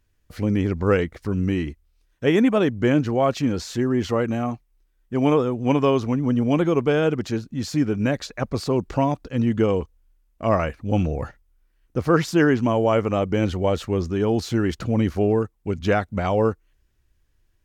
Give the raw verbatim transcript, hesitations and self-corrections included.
Definitely need a break from me. Hey, anybody binge watching a series right now? You know, one of the, one of those when when you want to go to bed, but you you see the next episode prompt and you go, all right, one more. The first series my wife and I binge watched was the old series twenty-four with Jack Bauer.